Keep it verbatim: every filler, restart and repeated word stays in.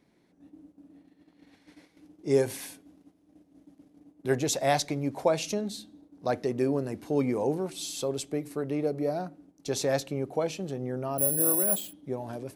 If they're just asking you questions, like they do when they pull you over, so to speak, for a D W I, just asking you questions and you're not under arrest, you don't have a